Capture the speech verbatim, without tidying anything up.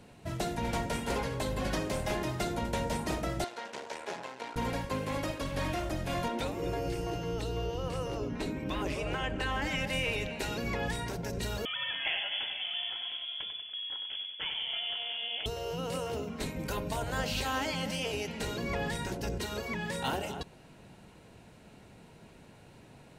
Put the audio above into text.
शायरी तो तो तो अरे